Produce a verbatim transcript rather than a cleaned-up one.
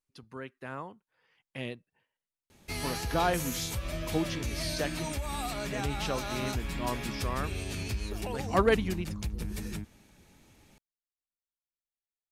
to break down. And for a guy who's coaching his second N H L game in Dom Ducharme, like already you need to